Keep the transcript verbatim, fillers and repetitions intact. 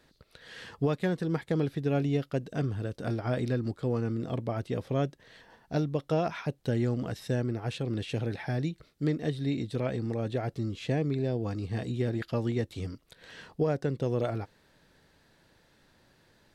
وكانت المحكمة الفيدرالية قد أمهلت العائلة المكونة من أربعة أفراد البقاء حتى يوم الثامن عشر من الشهر الحالي من أجل إجراء مراجعة شاملة ونهائية لقضيتهم. وتنتظر العائلة